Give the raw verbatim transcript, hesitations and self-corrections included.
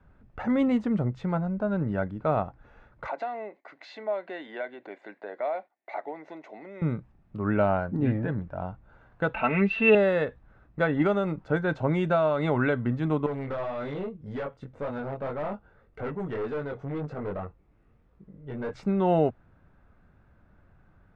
페미니즘 정치만 한다는 이야기가 가장 극심하게 이야기됐을 때가 박원순 조문 논란일 예. 때입니다. 그러니까 당시에 그러니까 이거는 저희들 정의당이 원래 민주노동당이 이합 집산을 하다가 결국 예전에 국민참여당 옛날 친노